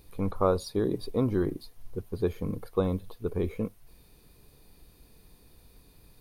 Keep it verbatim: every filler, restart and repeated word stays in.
can cause serious injuries, the physician explained to the patient.